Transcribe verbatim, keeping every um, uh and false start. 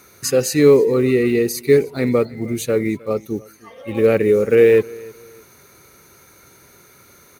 Mobilizazio horiei esker, hainbat buruzagi patu hilgarri horretako batek atxilotu egin dituzte.